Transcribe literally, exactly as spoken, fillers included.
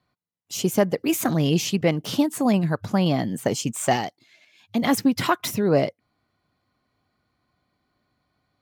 she said that recently she'd been canceling her plans that she'd set. And as we talked through it,